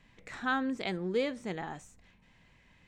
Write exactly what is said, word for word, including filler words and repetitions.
comes and lives in us.